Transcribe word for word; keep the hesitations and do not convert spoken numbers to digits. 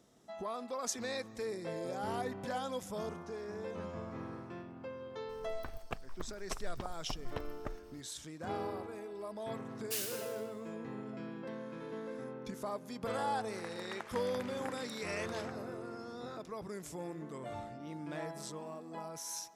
Quando la si mette al pianoforte e tu saresti capace di sfidare la morte, ti fa vibrare come una iena proprio in fondo, in mezzo alla